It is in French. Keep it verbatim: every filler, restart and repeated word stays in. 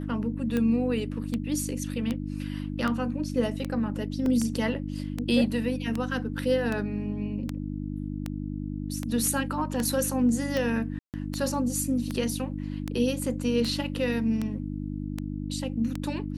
enfin beaucoup de mots et pour qu'il puisse s'exprimer et en fin de compte, il l'a fait comme un tapis musical et il OK. devait y avoir à peu près, hem, de cinquante à soixante-dix, heu, soixante-dix significations et c'était chaque, hem, chaque bouton